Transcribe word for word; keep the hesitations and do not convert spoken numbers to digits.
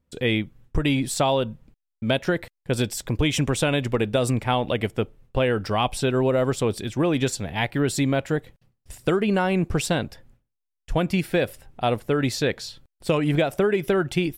a pretty solid metric because it's completion percentage, but it doesn't count like if the player drops it or whatever. So it's it's really just an accuracy metric. thirty-nine percent, twenty-fifth out of thirty-six. So you've got thirty-third te-